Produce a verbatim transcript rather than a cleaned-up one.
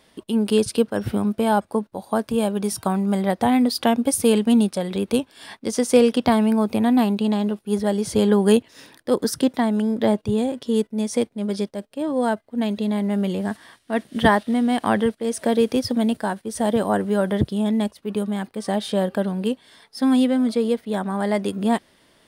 Engage के perfume पे आपको बहुत ही हैवी डिस्काउंट मिल रहा था एंड उस टाइम पे सेल भी नहीं चल रही थी। जैसे सेल की टाइमिंग होती है ना, नाइन्टी नाइन रुपीज़ वाली सेल हो गई, तो उसकी टाइमिंग रहती है कि इतने से इतने बजे तक के वो आपको नाइन्टी नाइन में मिलेगा। बट रात में मैं ऑर्डर प्लेस कर रही थी, सो मैंने काफ़ी सारे और भी ऑर्डर किए हैं, नेक्स्ट वीडियो में आपके साथ शेयर करूँगी। सो वहीं पर मुझे ये फियामा वाला दिख गया